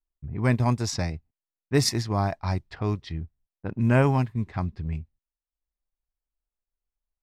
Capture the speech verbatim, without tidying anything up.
He went on to say, "This is why I told you that no one can come to me